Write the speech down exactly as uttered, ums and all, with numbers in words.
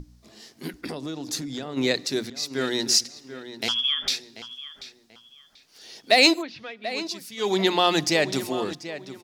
a little too young yet to have experienced anguish. Anguish might be what you feel when your mom and dad divorced.